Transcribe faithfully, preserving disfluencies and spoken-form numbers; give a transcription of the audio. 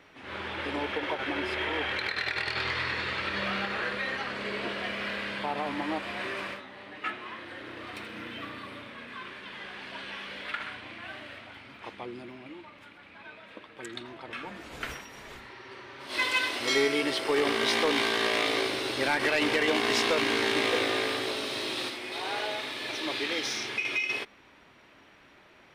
tinutungkap ng screw para umangat. Kapal na nung ano, kapal na nung carbon. Nililinis po yung piston, ginagrinder yung piston mas mabilis.